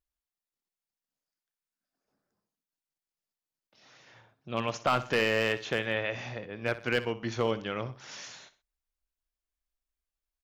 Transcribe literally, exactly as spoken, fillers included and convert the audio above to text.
Nonostante ce ne, ne avremo bisogno, no?